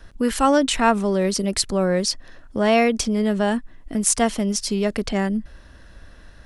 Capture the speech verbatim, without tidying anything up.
We followed travelers and explorers, Layard to Nineveh and Stephens to Yucatan.